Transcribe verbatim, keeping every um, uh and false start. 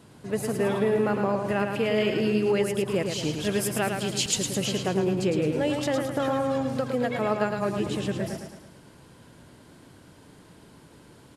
By sobie robimy mamografię i U S G piersi, żeby sprawdzić, czy coś się tam nie dzieje. No i często do ginekologa chodzić, żeby